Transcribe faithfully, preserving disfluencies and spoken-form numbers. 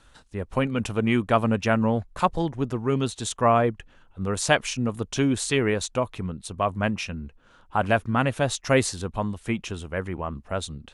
The appointment of a new Governor-General, coupled with the rumours described and the reception of the two serious documents above mentioned, had left manifest traces upon the features of everyone present.